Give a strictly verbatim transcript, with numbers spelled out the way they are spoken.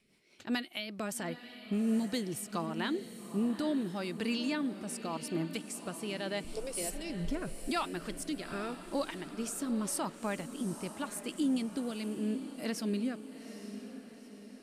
Ja, men eh, bara så här, mobilskalen, de har ju briljanta skal som är växtbaserade. De är snygga. Ja, men skitsnygga. Ja. Och äh, men det är samma sak, bara det att det inte är plast. Det är ingen dålig eller som miljö.